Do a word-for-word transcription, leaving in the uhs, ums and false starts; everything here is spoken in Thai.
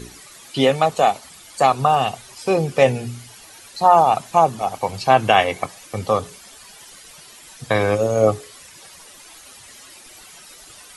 เพี้ยนมาจากจาม่าซึ่งเป็นชาพาดบ่าของชาติใดครับคุณต้นเออ